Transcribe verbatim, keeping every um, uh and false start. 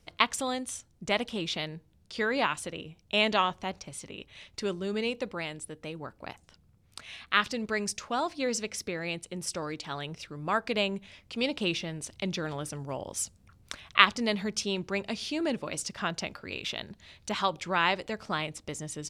Excellence, dedication, curiosity, and authenticity to illuminate the brands that they work with. Afton brings twelve years of experience in storytelling through marketing, communications, and journalism roles. Afton and her team bring a human voice to content creation to help drive their clients' businesses